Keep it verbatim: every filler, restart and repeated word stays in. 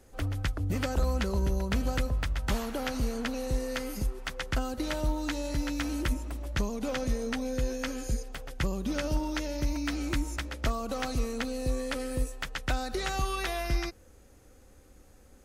Mi varolo, mi varo, odo yewe, odia uye, odo yewe, odia uye, odo yewe, odia uye.